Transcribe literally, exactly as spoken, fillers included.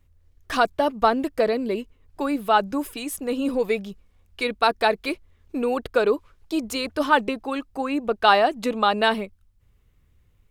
ਖਾਤਾ ਬੰਦ ਕਰਨ ਲਈ ਕੋਈ ਵਾਧੂ ਫ਼ੀਸ ਨਹੀਂ ਹੋਵੇਗੀ। ਕਿਰਪਾ ਕਰਕੇ ਨੋਟ ਕਰੋ ਕੀ ਜੇ ਤੁਹਾਡੇ ਕੋਲ ਕੋਈ ਬਕਾਇਆ ਜੁਰਮਾਨਾ ਹੈ।